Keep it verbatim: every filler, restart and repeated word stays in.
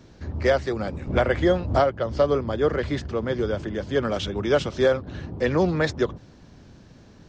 que hace un año. La región ha alcanzado el mayor registro medio de afiliación a la Seguridad Social en un mes de octubre.